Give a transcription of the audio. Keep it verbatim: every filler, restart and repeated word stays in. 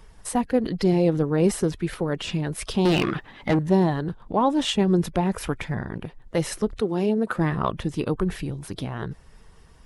Second day of the races before a chance came, and then, while the showmen's backs were turned, they slipped away in the crowd to the open fields again.